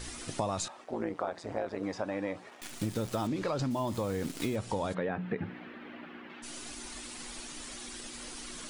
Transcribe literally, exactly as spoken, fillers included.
ja palasi kuninkaiksi Helsingissä, niin, niin, niin tota, minkälaisen maun toi I F K-aika jätti?